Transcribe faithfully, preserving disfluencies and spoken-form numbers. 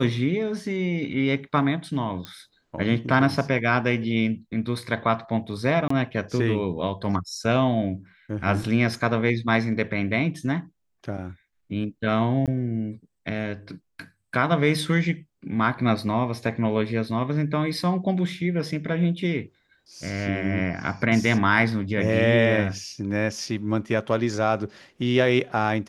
tecnologias e, e equipamentos novos. A Olha gente que está nessa massa. pegada aí de indústria quatro ponto zero, né? Que é Sei. tudo automação, as Aham. linhas cada vez mais independentes, né? Tá. Então, é, t- cada vez surge máquinas novas, tecnologias novas, então isso é um combustível assim para a gente Sim. é, aprender mais no dia a É, dia. se, né, se manter atualizado. E aí, a